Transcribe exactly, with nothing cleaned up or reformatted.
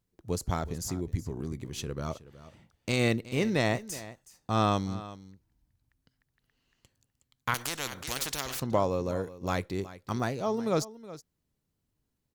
what's popping, see what people really give a shit about. And in that, um, I get a bunch of topics from Baller Alert, liked it. I'm like, oh, let me go.